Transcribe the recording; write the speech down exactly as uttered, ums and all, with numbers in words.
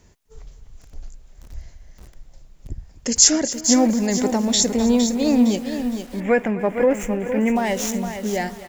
Ты черт ебаный, потому что ты не в вине в этом вопросе, не понимаешь нихуя.